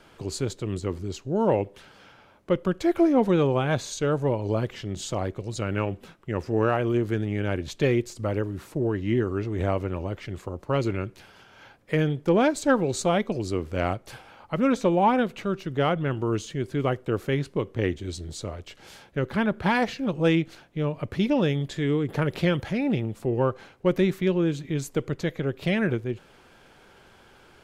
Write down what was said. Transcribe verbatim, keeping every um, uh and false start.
systems of this world. But particularly over the last several election cycles, I know, you know, for where I live in the United States, about every four years we have an election for a president. And the last several cycles of that, I've noticed a lot of Church of God members, you know, through like their Facebook pages and such, you know, kind of passionately, you know, appealing to and kind of campaigning for what they feel is, is the particular candidate. They